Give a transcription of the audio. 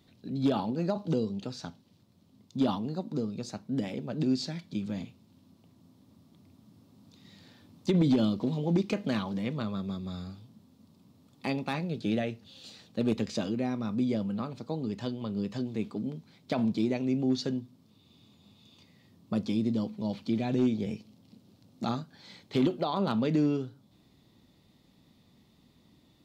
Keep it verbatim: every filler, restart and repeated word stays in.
Dọn cái góc đường cho sạch. Dọn cái góc đường cho sạch để mà đưa xác chị về. Chứ bây giờ cũng không có biết cách nào để mà mà mà mà an táng cho chị đây. Tại vì thực sự ra mà bây giờ mình nói là phải có người thân, mà người thân thì cũng chồng chị đang đi mưu sinh, mà chị thì đột ngột chị ra đi vậy. Đó, thì lúc đó là mới đưa